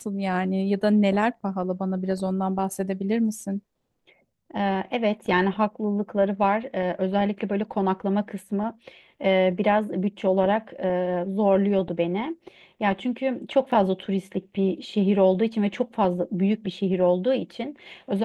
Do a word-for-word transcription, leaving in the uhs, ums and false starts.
nasıl yani ya da neler pahalı bana biraz ondan bahsedebilir misin? Ee, Evet, yani haklılıkları var. Ee, özellikle böyle konaklama kısmı e, biraz bütçe olarak e, zorluyordu beni. Ya çünkü çok fazla turistlik bir şehir olduğu için ve çok fazla büyük bir şehir olduğu için